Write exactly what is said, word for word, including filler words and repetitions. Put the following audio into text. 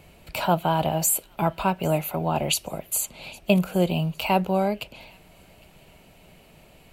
Calvados are popular for water sports, including Cabourg,